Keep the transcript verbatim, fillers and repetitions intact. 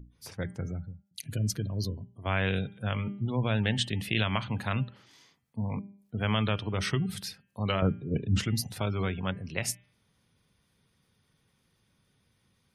Zweck der Sache. Ganz genau so. Weil ähm, nur weil ein Mensch den Fehler machen kann, wenn man darüber schimpft oder im schlimmsten Fall sogar jemand entlässt,